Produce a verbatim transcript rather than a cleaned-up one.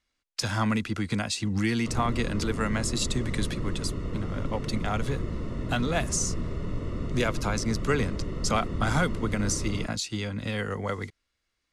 to how many people you can actually really target and deliver a message to, because people are just, you know, opting out of it, unless the advertising is brilliant. So I, I hope we're going to see actually an era where we